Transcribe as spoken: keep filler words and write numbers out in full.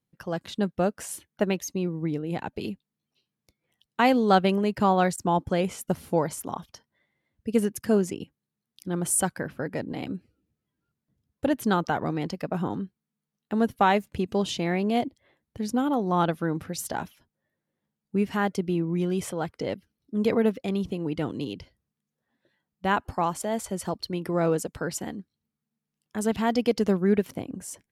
collection of books that makes me really happy. I lovingly call our small place the Forest Loft because it's cozy, and I'm a sucker for a good name. But it's not that romantic of a home. And with five people sharing it, there's not a lot of room for stuff. We've had to be really selective and get rid of anything we don't need. That process has helped me grow as a person, as I've had to get to the root of things